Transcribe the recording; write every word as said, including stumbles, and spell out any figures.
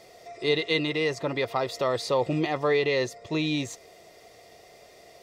It, and it is going to be a five star. So whomever it is, please